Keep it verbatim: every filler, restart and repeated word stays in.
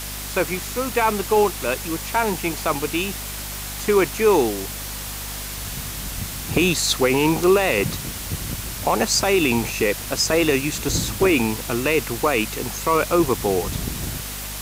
So if you threw down the gauntlet, you were challenging somebody to a duel. He's swinging the lead. On a sailing ship, a sailor used to swing a lead weight and throw it overboard.